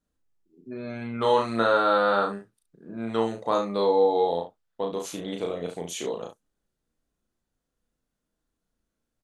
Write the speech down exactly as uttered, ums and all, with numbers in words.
Mhmm, non non quando quando ho finito la mia funzione.